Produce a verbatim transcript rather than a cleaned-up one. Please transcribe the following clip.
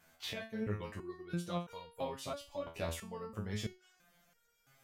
check out or go to rotoviz dot com forward slash podcast for more information.